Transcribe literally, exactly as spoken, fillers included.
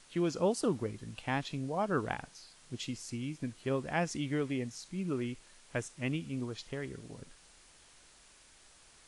He was also great in catching water rats, which he seized and killed as eagerly and speedily as any English terrier would.